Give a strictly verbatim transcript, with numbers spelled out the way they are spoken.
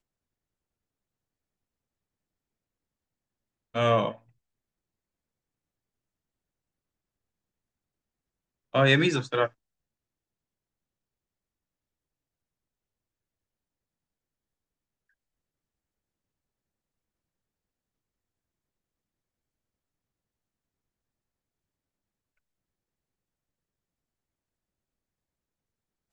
اه اه، هي ميزه بصراحه.